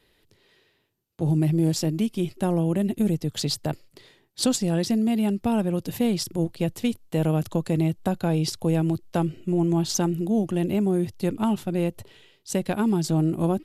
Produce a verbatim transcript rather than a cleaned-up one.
Puhumme myös digitalouden yrityksistä. Sosiaalisen median palvelut Facebook ja Twitter ovat kokeneet takaiskuja, mutta muun muassa Googlen emoyhtiö Alphabet sekä Amazon ovat